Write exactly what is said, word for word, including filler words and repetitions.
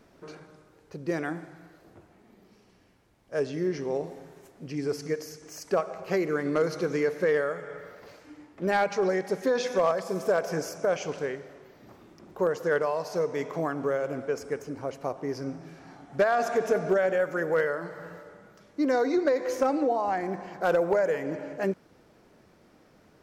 to dinner. As usual, Jesus gets stuck catering most of the affair. Naturally, it's a fish fry since that's his specialty. Of course, there'd also be cornbread and biscuits and hush puppies and baskets of bread everywhere. You know, you make some wine at a wedding and